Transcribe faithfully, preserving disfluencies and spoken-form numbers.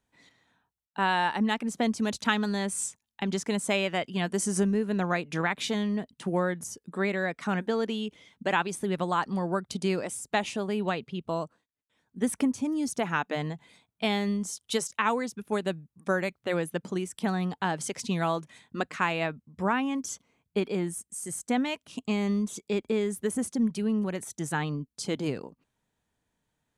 Uh, I'm not going to spend too much time on this. I'm just going to say that, you know, this is a move in the right direction towards greater accountability, but obviously we have a lot more work to do, especially white people. This continues to happen. And just hours before the verdict, there was the police killing of sixteen-year-old Ma'Khia Bryant. It is systemic, and it is the system doing what it's designed to do.